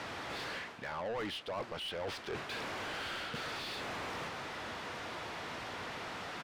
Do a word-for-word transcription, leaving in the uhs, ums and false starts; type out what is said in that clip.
Now, I always thought myself that